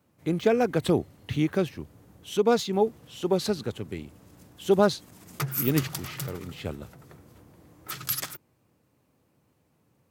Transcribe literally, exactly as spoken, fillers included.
انشاءاللہ گژھو ٹھیٖک حض چھُ صُبحس یِمو صُبحس حض گژھو بیٚیہِ صُبحس یِنٕچ کوٗشِش کرو انشاءاللہ